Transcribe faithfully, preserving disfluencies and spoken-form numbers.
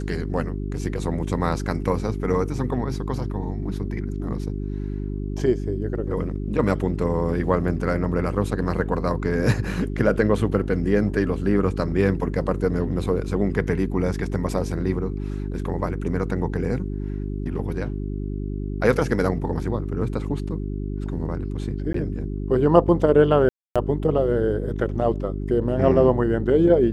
que, bueno, que sí que son mucho más cantosas, pero estas son como eso, cosas como muy sutiles, no lo sé. Sí, sí, yo creo que... Pero bueno, yo me apunto igualmente la de Nombre de la Rosa, que me has recordado que, que la tengo súper pendiente, y los libros también, porque aparte, me, me, según qué películas que estén basadas en libros, es como, vale, primero tengo que leer y luego ya. Hay otras que me dan un poco más igual, pero esta es justo, es como, vale, pues sí, sí. bien, bien. Pues yo me apuntaré la de, me apunto la de Eternauta, que me han mm. hablado muy bien de ella y